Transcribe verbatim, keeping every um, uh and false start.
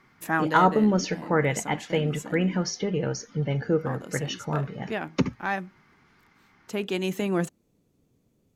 founded. The album and, was recorded at famed Greenhouse Studios in Vancouver, British things, Columbia. But, yeah, I take anything worth